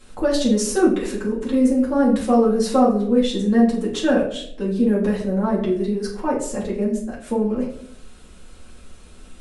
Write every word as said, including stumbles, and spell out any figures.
The question is so difficult that he is inclined to follow his father's wishes and enter the church, though you know better than I do that he was quite set against that formerly.